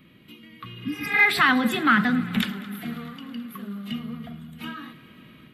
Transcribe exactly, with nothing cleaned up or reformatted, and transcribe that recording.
这闪我进马灯。